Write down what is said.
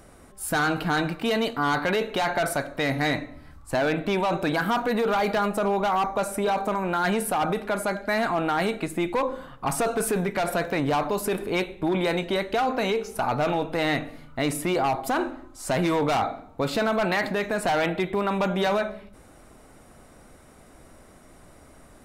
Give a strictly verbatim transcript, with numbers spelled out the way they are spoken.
सांख्यांकिकी यानी आंकड़े क्या कर सकते हैं, इकहत्तर। तो यहां पे जो राइट आंसर होगा आपका सी ऑप्शन, ना ही साबित कर सकते हैं और ना ही किसी को असत्य सिद्ध कर सकते हैं, या तो सिर्फ एक टूल यानी कि क्या होते हैं, एक साधन होते हैं। सी ऑप्शन सही होगा। क्वेश्चन नंबर नेक्स्ट देखते हैं, बहत्तर नंबर दिया हुआ है।